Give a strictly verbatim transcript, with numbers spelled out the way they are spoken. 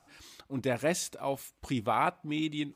und der Rest auf Privatmedien